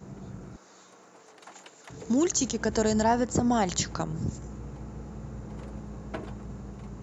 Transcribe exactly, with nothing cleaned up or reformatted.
мультики которые нравятся мальчикам